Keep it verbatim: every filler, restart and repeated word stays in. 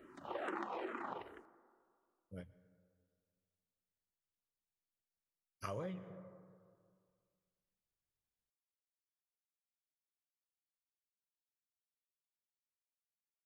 Ouais. Ah ouais?